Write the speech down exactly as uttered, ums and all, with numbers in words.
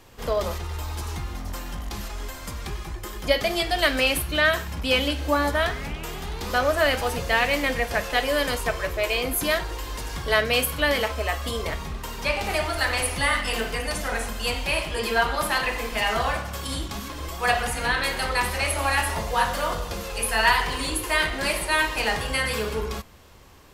todo. Ya teniendo la mezcla bien licuada, vamos a depositar en el refractario de nuestra preferencia la mezcla de la gelatina. Ya que tenemos la mezcla en lo que es nuestro recipiente, lo llevamos al refrigerador y por aproximadamente unas tres horas o cuatro estará lista nuestra gelatina de yogur.